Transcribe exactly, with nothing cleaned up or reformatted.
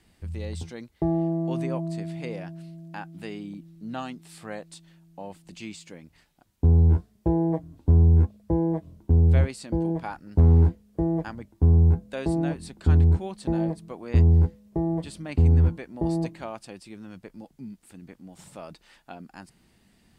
of the A string, or the octave here at the ninth fret of the G string. Very simple pattern, and we, those notes are kind of quarter notes, but we're just making them a bit more staccato to give them a bit more oomph and a bit more thud. Um, and